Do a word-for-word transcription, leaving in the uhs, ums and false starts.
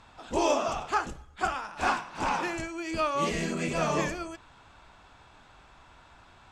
Ha, ha, ha, ha. Here we go. Here we go. Here